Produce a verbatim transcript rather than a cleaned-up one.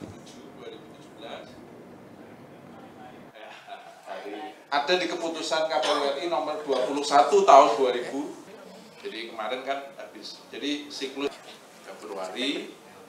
Ada di keputusan K P U R I nomor dua puluh satu tahun dua ribu. Jadi kemarin kan habis. Jadi siklus Februari,